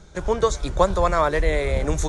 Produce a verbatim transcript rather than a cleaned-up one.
puntos y cuánto van a valer en un futuro.